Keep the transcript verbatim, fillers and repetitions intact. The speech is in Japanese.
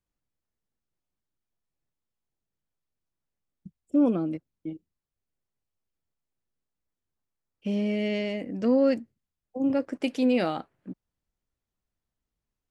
そうなんですね。へえ、どう、音楽的には。